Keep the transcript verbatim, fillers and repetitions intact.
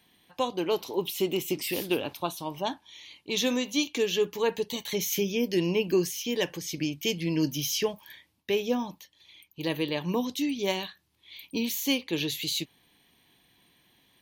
rapport de l'autre obsédé sexuel de la trois cent vingt, et je me dis que je pourrais peut-être essayer de négocier la possibilité d'une audition payante. Il avait l'air mordu hier. Il sait que je suis super